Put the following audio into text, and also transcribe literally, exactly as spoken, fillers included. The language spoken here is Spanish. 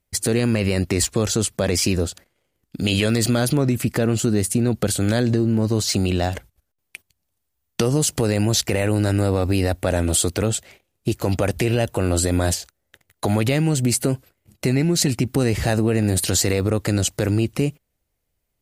historia mediante esfuerzos parecidos. Millones más modificaron su destino personal de un modo similar. Todos podemos crear una nueva vida para nosotros y compartirla con los demás. Como ya hemos visto, tenemos el tipo de hardware en nuestro cerebro que nos permite